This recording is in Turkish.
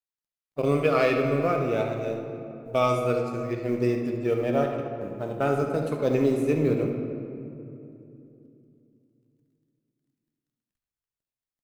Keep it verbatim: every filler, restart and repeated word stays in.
Onun bir ayrımı var ya hani bazıları çizgi film değildir diyor, merak ettim. Hani ben zaten çok anime izlemiyorum.